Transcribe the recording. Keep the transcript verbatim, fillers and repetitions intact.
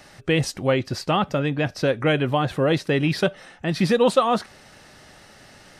best way to start. I think that's uh, great advice for a race there, Lisa. And she said also ask